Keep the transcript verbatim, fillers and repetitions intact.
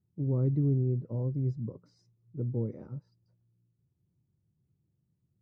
“Why do we need all these books?” the boy asked.